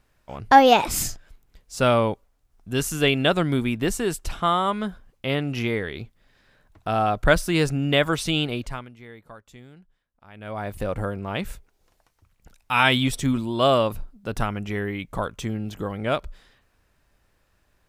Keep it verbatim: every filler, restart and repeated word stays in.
One. Oh, yes. So, this is another movie. This is Tom and Jerry. Uh, Presley has never seen a Tom and Jerry cartoon. I know I have failed her in life. I used to love the Tom and Jerry cartoons growing up.